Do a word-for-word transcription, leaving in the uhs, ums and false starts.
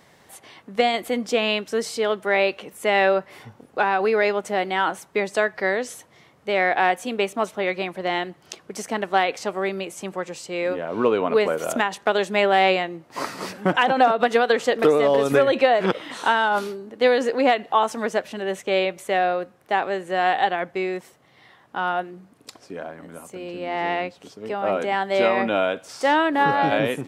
Vince and James with Shield Break. So uh, we were able to announce Berserkers, their uh, team-based multiplayer game for them, which is kind of like Chivalry meets Team Fortress two. Yeah, I really want to play that. With Smash Brothers Melee and I don't know, a bunch of other shit mixed in, but it's really good. Um, there was we had awesome reception to this game, so that was uh, at our booth. Um, so yeah, I'm let's see, yeah, going uh, down there. Donuts. Donuts. Right.